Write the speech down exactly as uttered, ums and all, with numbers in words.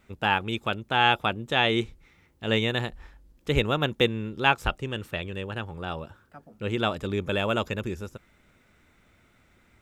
ต่างๆมีขวัญตาขวัญใจอะไรเงี้ยนะฮะจะเห็นว่ามันเป็นรากศัพท์ที่มันแฝงอยู่ในวัฒนธรรมของเราอ่ะโดยที่เราอาจจะลืมไปแล้วว่าเราเคยนับถือศาสนา